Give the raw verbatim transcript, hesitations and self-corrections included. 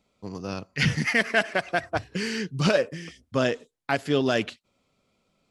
One with that. but, but I feel like